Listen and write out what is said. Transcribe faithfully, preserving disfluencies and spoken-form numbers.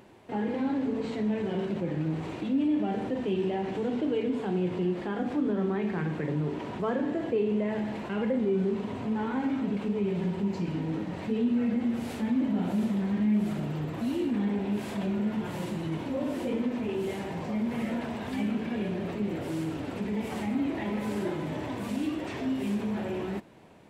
പതിനാറ് നിമിഷങ്ങൾ വറുക്കപ്പെടുന്നു. ഇങ്ങനെ വറുത്ത തേയില പുറത്തു വരും സമയത്തിൽ കറുപ്പ് നിറമായി കാണപ്പെടുന്നു. വറുത്ത തേയില അവിടെ നിന്നും നാല് പിടിക്കുന്ന യന്ത്രത്തിൽ ചെയ്യുന്നു. തേയിലയുടെ രണ്ട് ഭാഗം നാരായണമാകുന്നു. ഈ നാരയെ യന്ത്രമാക്കുന്നു. പുറത്ത് വരുന്ന തേയില ചെന്നട അരിക്ക യന്ത്രത്തിൽ ഇറങ്ങുന്നു. ഇവിടെ രണ്ട് അരികളുണ്ട്. എന്ന് പറയുന്നത്